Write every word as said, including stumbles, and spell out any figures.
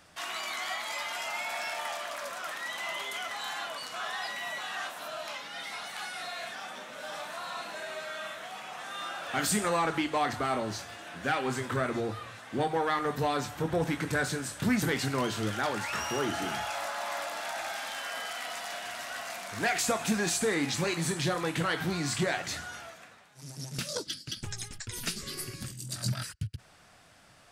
I've seen a lot of beatbox battles. That was incredible. One more round of applause for both the contestants. Please make some noise for them. That was crazy. Next up to the stage, ladies and gentlemen, can I please get